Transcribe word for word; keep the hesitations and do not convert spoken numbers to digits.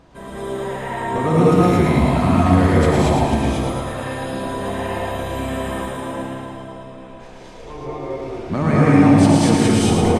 Marianne also gives his